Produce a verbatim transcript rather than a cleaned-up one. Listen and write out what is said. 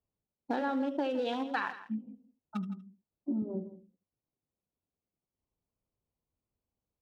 เพราะเราไม่เคยเลี้ยงสัตว์ อ๋อ อืม